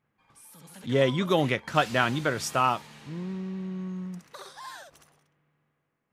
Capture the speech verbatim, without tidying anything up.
Yeah, you gonna get cut down. You better stop. Mm.